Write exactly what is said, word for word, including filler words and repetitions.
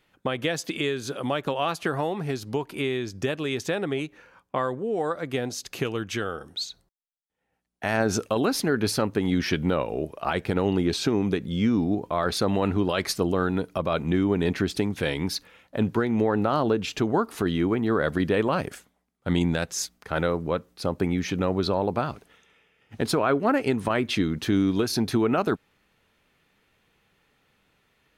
My guest is Michael Osterholm. His book is Deadliest Enemy, Our War Against Killer Germs. As a listener to Something You Should Know, I can only assume that you are someone who likes to learn about new and interesting things and bring more knowledge to work for you in your everyday life. I mean, that's kind of what Something You Should Know is all about. And so I want to invite you to listen to another